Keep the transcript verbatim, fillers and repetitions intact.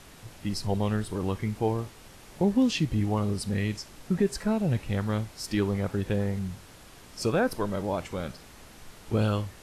these homeowners were looking for? Or will she be one of those maids who gets caught on a camera stealing everything? So that's where my watch went. Well,